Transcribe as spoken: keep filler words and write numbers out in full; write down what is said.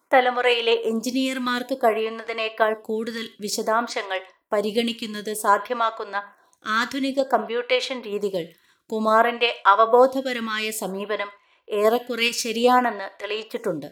തലമുറയിലെ എഞ്ചിനീയർമാർക്ക് കഴിയുന്നതിനേക്കാൾ കൂടുതൽ വിശദാംശങ്ങൾ പരിഗണിക്കുന്നത് സാധ്യമാക്കുന്ന ആധുനിക കമ്പ്യൂട്ടേഷൻ രീതികൾ കുമാറിൻ്റെ അവബോധപരമായ സമീപനം ഏറെക്കുറെ ശരിയാണെന്ന് തെളിയിച്ചിട്ടുണ്ട്.